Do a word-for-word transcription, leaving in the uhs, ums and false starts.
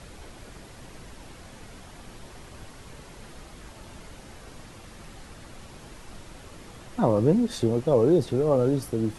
Ah, va benissimo, cavolo, io ce l'ho la lista di